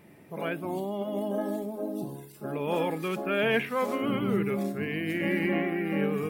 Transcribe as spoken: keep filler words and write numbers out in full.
Présent, fleur de tes cheveux de fée,